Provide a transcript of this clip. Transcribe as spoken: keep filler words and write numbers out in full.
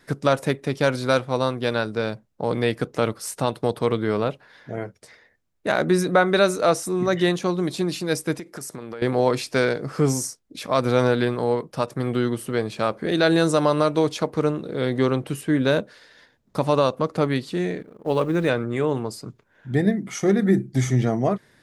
Kıtlar tek tekerciler falan genelde o naked'lar stand motoru diyorlar. Evet. Ya biz ben biraz aslında genç olduğum için işin estetik kısmındayım. O işte hız, işte adrenalin, o tatmin duygusu beni şey yapıyor. İlerleyen zamanlarda o chopper'ın e, görüntüsüyle kafa dağıtmak tabii ki olabilir yani niye olmasın? Benim şöyle bir düşüncem var.